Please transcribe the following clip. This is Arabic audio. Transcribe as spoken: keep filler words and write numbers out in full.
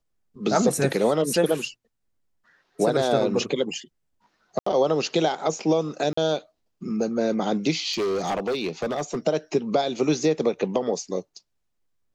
يا عم بالظبط كده. وانا سافر المشكله سافر مش سافر وانا اشتغل بره. المشكله مش اه وانا مشكله اصلا. انا ما, ما, ما عنديش عربيه، فانا اصلا تلات ارباع الفلوس دي هتبقى كبها مواصلات.